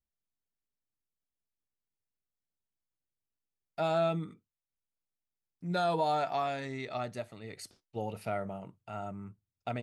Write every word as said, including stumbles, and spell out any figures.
Um, no, I, I, I definitely explored a fair amount. Um, I mean,